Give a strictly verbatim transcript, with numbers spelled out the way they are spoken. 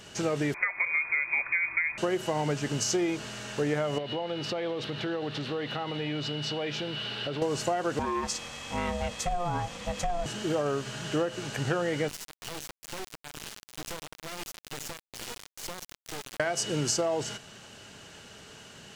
Of the spray foam, as you can see, where you have blown-in cellulose material, which is very commonly used in insulation, as well as fiberglass. And the two, uh, the two are directly comparing against gas in the cells.